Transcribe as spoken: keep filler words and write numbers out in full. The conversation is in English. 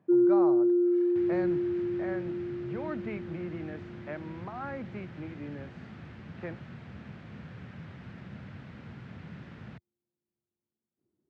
of God. And, and your deep neediness and my deep neediness can